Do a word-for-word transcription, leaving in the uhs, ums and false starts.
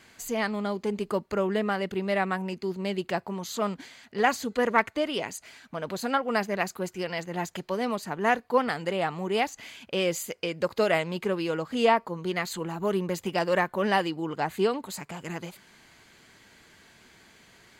sean un auténtico problema de primera magnitud médica como son las superbacterias? Bueno, pues son algunas de las cuestiones de las que podemos hablar con Andrea Murias. Es eh, doctora en microbiología, combina su labor investigadora con la divulgación, cosa que agradece.